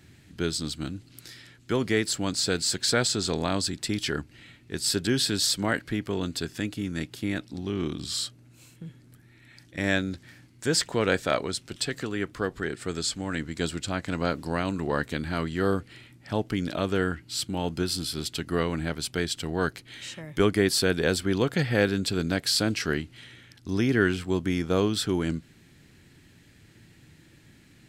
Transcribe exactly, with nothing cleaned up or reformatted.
businessman. Bill Gates once said, "Success is a lousy teacher. It seduces smart people into thinking they can't lose." And this quote I thought was particularly appropriate for this morning because we're talking about groundwork and how you're helping other small businesses to grow and have a space to work. Sure. Bill Gates said, "As we look ahead into the next century, leaders will be those who empower